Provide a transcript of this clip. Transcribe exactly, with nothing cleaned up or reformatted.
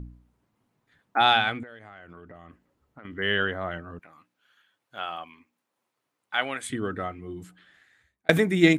Uh, I'm very high on Rodon. I'm very high on Rodon. Um, I want to see Rodon move. I think the Yankees